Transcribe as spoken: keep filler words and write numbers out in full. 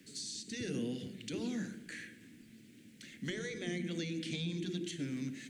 still dark. Mary Magdalene came to the tomb